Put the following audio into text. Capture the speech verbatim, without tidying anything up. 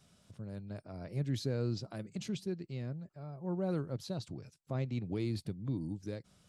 And uh, Andrew says, I'm interested in, uh, or rather obsessed with, finding ways to move that